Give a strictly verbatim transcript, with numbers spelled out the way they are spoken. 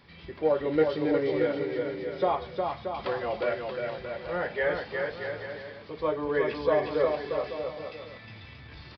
Before I go mixing in the sauce, sauce, sauce, bring it all back, all back, all back. All right, guys, guys, guys. Looks like we're ready to sauce it up.